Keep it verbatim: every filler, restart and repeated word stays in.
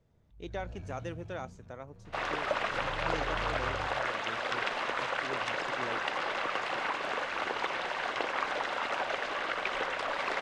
এটা আর কি যাদের ভেতরে আছে তারা হচ্ছে